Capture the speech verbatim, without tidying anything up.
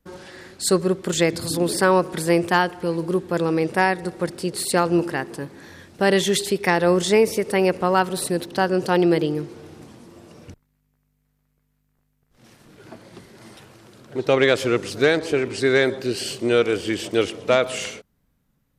sobre o projeto de resolução apresentado pelo Grupo Parlamentar do Partido Social Democrata. Para justificar a urgência, tem a palavra o senhor Deputado António Marinho. Muito obrigado, senhora Presidente. senhora Presidente, senhoras e senhores deputados,